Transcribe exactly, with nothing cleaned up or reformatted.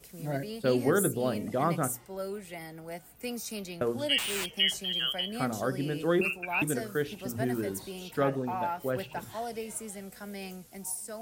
community. Right. So we we're to blame. God's an explosion not with things changing politically, things changing financially, kind of arguments, or even, with lots even a Christian of people's benefits who is being struggling cut off with that question. With the holiday season coming and so